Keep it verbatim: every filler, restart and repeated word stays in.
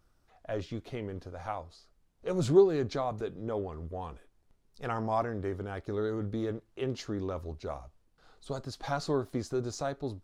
as you came into the house. It was really a job that no one wanted. In our modern day vernacular, it would be an entry-level job. So at this Passover feast, the disciples